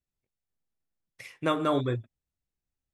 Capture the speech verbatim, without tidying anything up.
那那我们